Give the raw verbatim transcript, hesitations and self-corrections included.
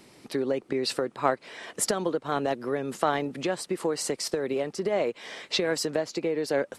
through Lake Beresford Park stumbled upon that grim find just before six thirty. And today, sheriff's investigators are